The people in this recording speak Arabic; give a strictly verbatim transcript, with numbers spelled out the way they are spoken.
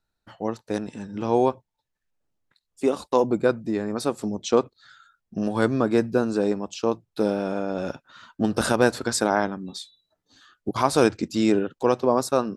حوار تاني يعني اللي هو في اخطاء بجد، يعني مثلا في ماتشات مهمة جدا زي ماتشات آه، منتخبات في كأس العالم مثلا، وحصلت كتير. الكرة تبقى مثلا